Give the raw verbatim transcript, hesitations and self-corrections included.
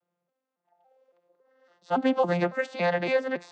Some people think of Christianity as an